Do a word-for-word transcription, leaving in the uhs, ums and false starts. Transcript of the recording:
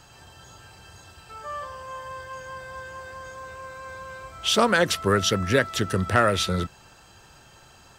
Some experts object to comparisons